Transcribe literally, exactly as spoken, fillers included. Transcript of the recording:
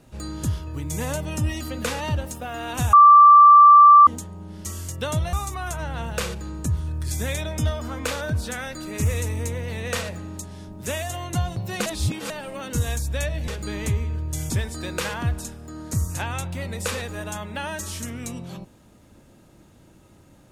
We never even had a fight. Don't let them mind, cause they don't know how much I care. They don't know the thing that she there unless they're here, babe. Since they're not, how can they say that I'm not true?